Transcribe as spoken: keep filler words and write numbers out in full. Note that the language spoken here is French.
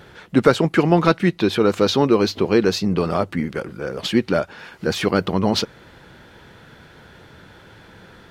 de façon purement gratuite sur la façon de restaurer la Sindona, puis ensuite la, la surintendance